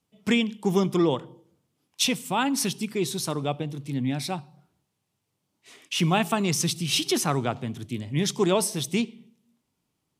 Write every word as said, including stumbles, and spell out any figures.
prin cuvântul lor. Ce fain să știi că Iisus s-a rugat pentru tine, nu-i așa? Și mai fain e să știi și ce s-a rugat pentru tine. Nu ești curios să știi?